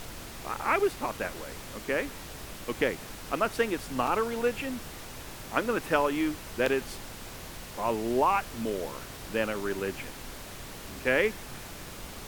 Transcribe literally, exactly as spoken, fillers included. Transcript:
I was taught that way, okay? Okay, I'm not saying it's not a religion. I'm going to tell you that it's a lot more than a religion, okay?